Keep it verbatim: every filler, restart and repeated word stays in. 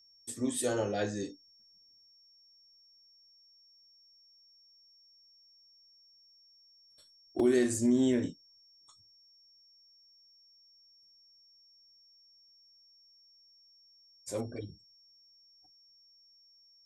فلوس يعني ولا عايز ايه؟ قول يا زميلي. سام كريم.